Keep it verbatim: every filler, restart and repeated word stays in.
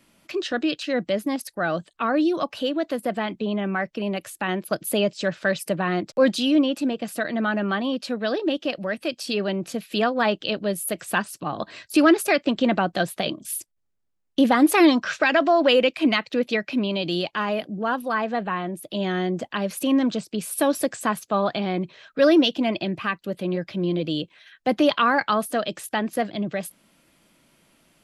Contribute to your business growth? Are you okay with this event being a marketing expense? Let's say it's your first event, or do you need to make a certain amount of money to really make it worth it to you and to feel like it was successful? So you want to start thinking about those things. Events are an incredible way to connect with your community. I love live events, and I've seen them just be so successful in really making an impact within your community, but they are also expensive and risky.